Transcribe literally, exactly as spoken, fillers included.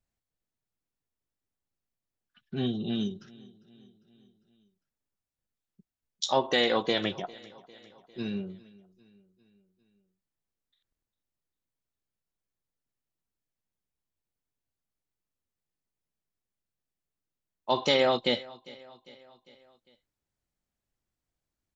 Ừ, ừ. Ok, ok, mình hiểu. Ừ, ok, ok.